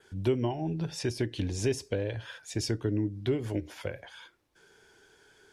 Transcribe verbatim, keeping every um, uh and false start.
Demandent, c'est ce qu'ils espèrent, c'est ce que nous devons faire.